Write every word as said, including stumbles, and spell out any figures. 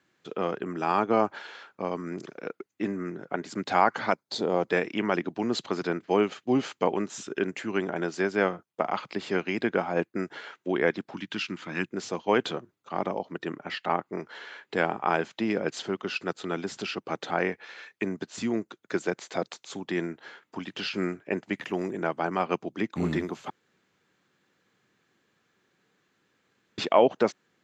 äh, im Lager. Ähm, äh, in, an diesem Tag hat äh, der ehemalige Bundespräsident Wolf, Wulff bei uns in Thüringen eine sehr, sehr beachtliche Rede gehalten, wo er die politischen Verhältnisse heute, gerade auch mit dem Erstarken der AfD als völkisch-nationalistische Partei, in Beziehung gesetzt hat zu den politischen Entwicklungen in der Weimarer Republik und den Mhm. Gefahren. Ich auch, dass